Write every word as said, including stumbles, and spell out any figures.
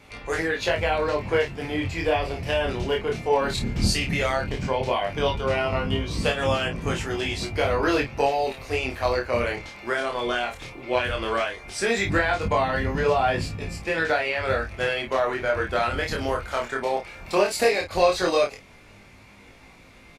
We're here to check out real quick the new two thousand ten Liquid Force C P R control bar, built around our new centerline push release. We've got a really bold, clean color coding, red on the left, white on the right. As soon as you grab the bar, you'll realize it's thinner diameter than any bar we've ever done. It makes it more comfortable. So let's take a closer look